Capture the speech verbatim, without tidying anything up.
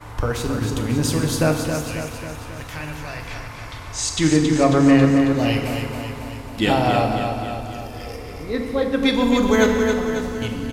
person who's doing this sort of stuff, stuff, stuff, stuff, the kind of like student government, like, yeah, uh, yeah, yeah, yeah, yeah. It's like the people who would wear, wear, wear